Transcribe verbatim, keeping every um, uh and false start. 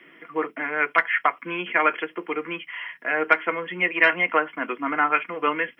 tak špatných, ale přesto podobných, tak samozřejmě výrazně klesne. To znamená, začnou velmi